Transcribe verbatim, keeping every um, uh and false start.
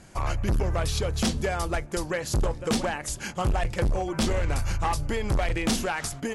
before I shut you down like the rest of the wax. Unlike an old burner, I've been writing tracks. Been